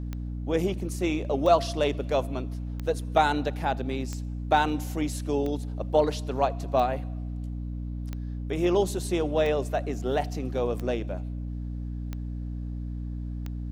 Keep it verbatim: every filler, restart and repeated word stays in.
where he can see a Welsh Labour government that's banned academies, banned free schools, abolished the right to buy. But he'll also see a Wales that is letting go of Labour.